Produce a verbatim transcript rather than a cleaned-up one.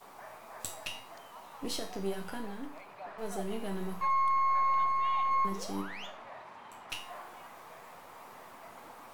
bishatu bihakana bazamigana na kimwe